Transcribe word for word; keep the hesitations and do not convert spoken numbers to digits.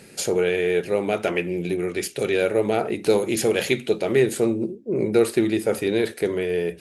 sobre Roma, también libros de historia de Roma y, to- y sobre Egipto también. Son dos civilizaciones que me,